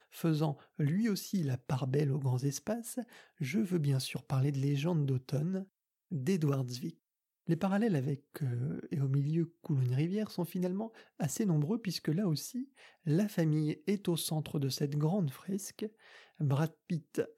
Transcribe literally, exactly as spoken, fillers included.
Faisant lui aussi la part belle aux grands espaces, je veux bien sûr parler de Légende d'automne d'Edward Zwick. Les parallèles avec euh, Et au milieu coule une rivière sont finalement assez nombreux puisque là aussi, la famille est au centre de cette grande fresque. Brad Pitt